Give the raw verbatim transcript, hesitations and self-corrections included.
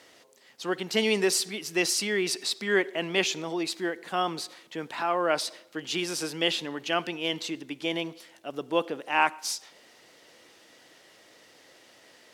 So we're continuing this, this series, Spirit and Mission. The Holy Spirit comes to empower us for Jesus' mission, and we're jumping into the beginning of the book of Acts.